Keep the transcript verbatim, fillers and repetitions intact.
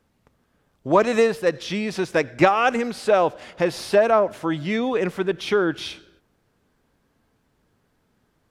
What it is that Jesus, that God himself has set out for you and for the church